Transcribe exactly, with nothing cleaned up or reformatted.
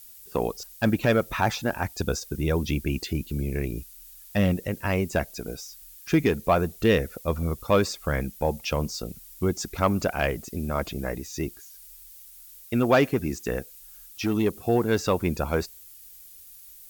thoughts and became a passionate activist for the L G B T community and an AIDS activist, triggered by the death of her close friend Bob Johnson, who had succumbed to AIDS in nineteen eighty-six. In the wake of his death, Julia poured herself into hosting